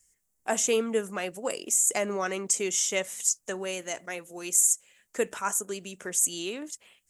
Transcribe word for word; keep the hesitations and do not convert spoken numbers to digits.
ashamed of my voice and wanting to shift the way that my voice could possibly be perceived.